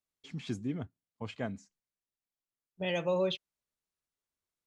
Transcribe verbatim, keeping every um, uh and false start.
Geçmişiz değil mi? Hoş geldiniz. Merhaba, hoş